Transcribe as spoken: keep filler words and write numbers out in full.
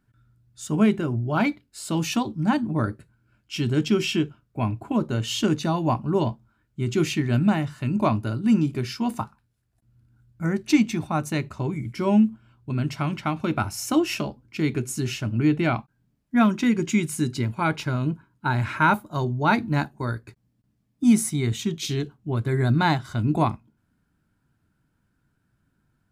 所谓的 wide social network 指的就是广阔的社交网络，也就是人脉很广的另一个说法。而这句话在口语中，我们常常会把 social 这个字省略掉，让这个句子简化成 I have a wide network， 意思也是指我的人脉很广。